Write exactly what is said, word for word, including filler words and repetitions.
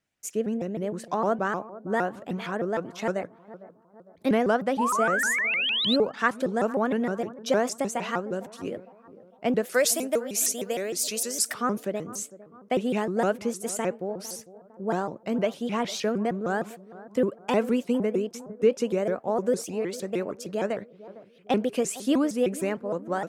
Thanksgiving, and it was all about love and how to love each other. And I love that he says, you have to love one another just as I have loved you. And the first thing that we see there is Jesus' confidence that he had loved his disciples well, and that he has shown them love through everything that they did together all those years that they were together. And because he was the example of love,